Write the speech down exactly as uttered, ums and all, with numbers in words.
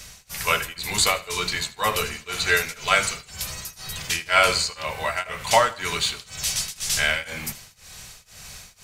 but he's Musa Ability's brother. He lives here in Atlanta. He has uh, or had a car dealership, and